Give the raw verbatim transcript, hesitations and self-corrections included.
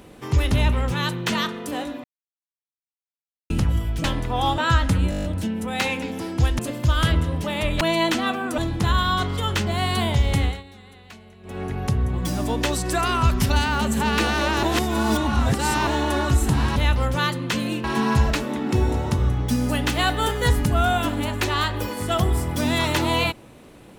Whenever I've got to leave, one call I kneel to pray, when to find a way, whenever run out your name. Whenever those dark clouds hide, whenever I need, whenever this world has gotten so strange.